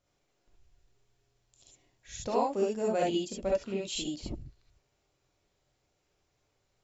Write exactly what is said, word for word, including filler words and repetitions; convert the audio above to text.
что вы говорите подключить